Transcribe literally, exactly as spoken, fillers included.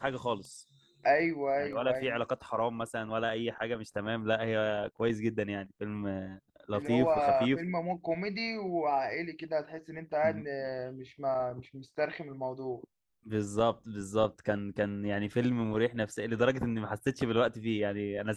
حاجه خالص. ايوه يعني ولا ايوه في ايوه. علاقات حرام مثلا ولا اي حاجه مش تمام، لا هي كويس جدا يعني، فيلم آه، اللي لطيف هو وخفيف. فيلم مو كوميدي وعائلي كده، هتحس ان انت قاعد م- مش ما مش مسترخي من الموضوع. بالظبط بالظبط، كان كان يعني فيلم مريح نفسيا لدرجه اني ما حسيتش بالوقت فيه يعني. انا